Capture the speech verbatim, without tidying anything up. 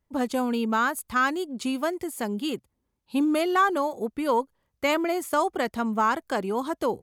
ભજવણીમાં સ્થાનિક જીવંત સંગીત, હિમ્મેલાનો ઉપયોગ તેમણે સૌપ્રથમવાર કર્યો હતો.